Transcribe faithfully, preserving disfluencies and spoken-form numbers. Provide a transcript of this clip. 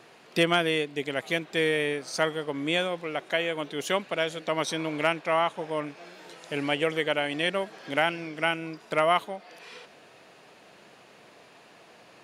Tema de, de que la gente salga con miedo por las calles de Constitución, para eso estamos haciendo un gran trabajo con el mayor de Carabineros, gran, gran trabajo.